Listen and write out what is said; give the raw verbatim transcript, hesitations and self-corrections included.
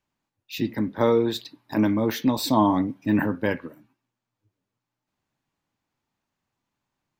She composed an emotional song in her bedroom.